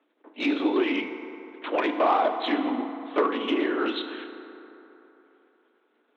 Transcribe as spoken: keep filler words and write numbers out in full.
Easily twenty-five to thirty years.